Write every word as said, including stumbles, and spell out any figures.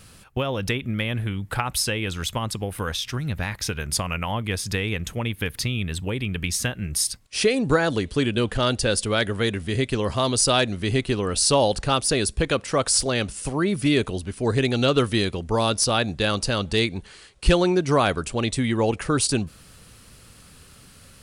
Well, a Dayton man who cops say is responsible for a string of accidents on an August day in twenty fifteen is waiting to be sentenced. Shane Bradley pleaded no contest to aggravated vehicular homicide and vehicular assault. Cops say his pickup truck slammed three vehicles before hitting another vehicle broadside in downtown Dayton, killing the driver, twenty-two-year-old Kirsten